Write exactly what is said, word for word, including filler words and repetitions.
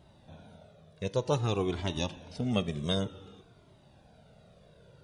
يتطهر بالحجر ثم بالماء